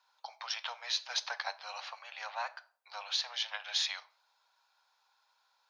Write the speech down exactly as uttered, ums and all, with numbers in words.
Compositor més destacat de la família Bach de la seva generació.